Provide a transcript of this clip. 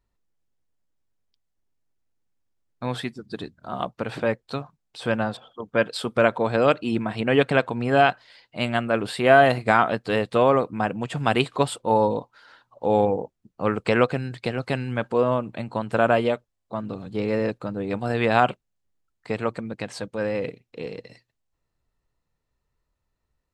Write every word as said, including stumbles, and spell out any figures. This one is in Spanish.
Un sitio turi- Ah, perfecto. Suena súper, súper acogedor. Y imagino yo que la comida en Andalucía es ga- de todo lo- mar- muchos mariscos o, o, o lo- qué es lo que, qué es lo que me puedo encontrar allá cuando llegue, de- cuando lleguemos de viajar, qué es lo que, me- que se puede. eh,